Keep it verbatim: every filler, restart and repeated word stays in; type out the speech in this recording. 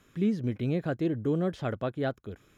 please मिटींगेखातीर donuts हाडपाक याद कर